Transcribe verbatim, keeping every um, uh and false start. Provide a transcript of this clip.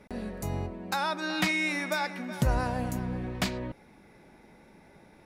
I believe I can fly.